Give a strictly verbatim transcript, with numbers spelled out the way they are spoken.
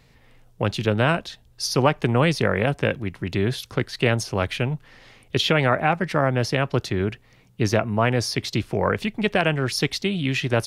Once you've done that, select the noise area that we'd reduced, click Scan Selection. It's showing our average R M S amplitude is at minus sixty-four. If you can get that under sixty, usually that's